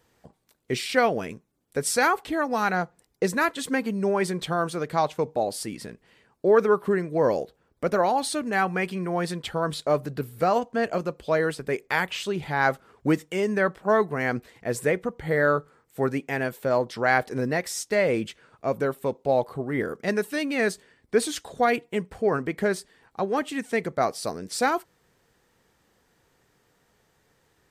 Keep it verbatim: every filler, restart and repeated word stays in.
is showing that South Carolina is not just making noise in terms of the college football season or the recruiting world, but they're also now making noise in terms of the development of the players that they actually have within their program as they prepare for the N F L draft and the next stage of their football career. And the thing is, this is quite important because I want you to think about something. South